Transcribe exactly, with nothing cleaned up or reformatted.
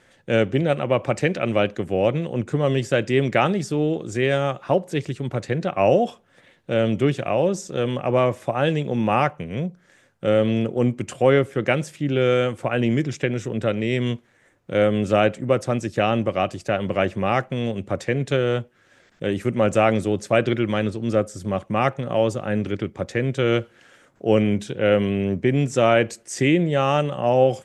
Äh, bin dann aber Patentanwalt geworden und kümmere mich seitdem gar nicht so sehr hauptsächlich um Patente, auch ähm, durchaus, ähm, aber vor allen Dingen um Marken ähm, und betreue für ganz viele, vor allen Dingen mittelständische Unternehmen, ähm, seit über zwanzig Jahren berate ich da im Bereich Marken und Patente. Äh, ich würde mal sagen, so zwei Drittel meines Umsatzes macht Marken aus, ein Drittel Patente. Und ähm, bin seit zehn Jahren auch